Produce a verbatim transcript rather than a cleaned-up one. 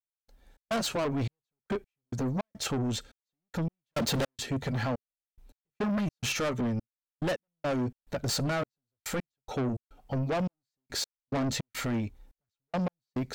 That's why we're here to equip you with the right tools so you can reach out to those who can help. If your mates are struggling, let them know that the Samaritans are free to call on one one six one two three. That's one one six